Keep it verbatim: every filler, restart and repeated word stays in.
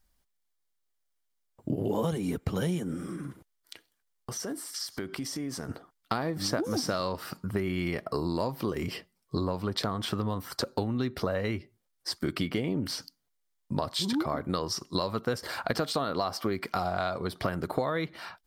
What are you playing? Well, since spooky season, I've set Ooh. myself the lovely, lovely challenge for the month to only play spooky games. Much to Ooh. Cardinals' love at this. I touched on it last week. I uh, was playing The Quarry.